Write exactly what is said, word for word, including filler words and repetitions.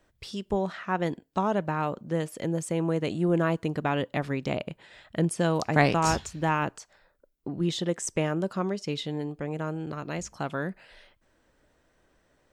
people haven't thought about this in the same way that you and I think about it every day. And so I right. thought that we should expand the conversation and bring it on Not Nice Clever.